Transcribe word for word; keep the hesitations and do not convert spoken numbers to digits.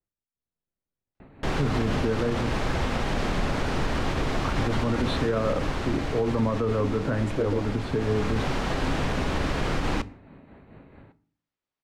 Realizing I just wanted to say uh, to all the mothers out there, thank you. I wanted to say this